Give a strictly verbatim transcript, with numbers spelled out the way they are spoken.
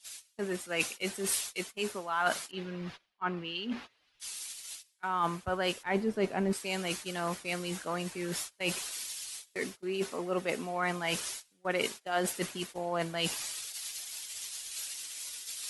because it's like it's just it takes a lot even on me. Um, but like I just like understand like you know families going through like their grief a little bit more and like what it does to people and like